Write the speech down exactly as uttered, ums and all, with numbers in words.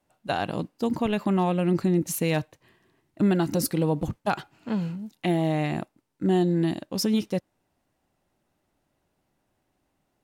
där. Och de kollade journaler och de kunde inte se att, men att den skulle vara borta. Mm. Eh, men, och så gick det